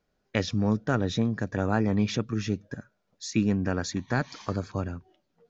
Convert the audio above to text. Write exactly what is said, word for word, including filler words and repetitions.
És molta la gent que treballa en eixe projecte, siguen de la ciutat o de fora.